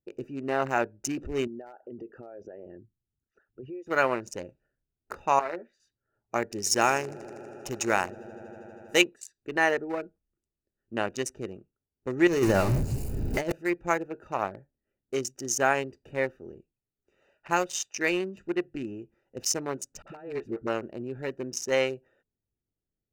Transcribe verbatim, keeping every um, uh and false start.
if you know how deeply not into cars I am. But here's what I want to say. Cars are designed to drive. Thanks. Good night, everyone. No, just kidding. But really, though, every part of a car is designed carefully. How strange would it be if someone's tires were blown and you heard them say,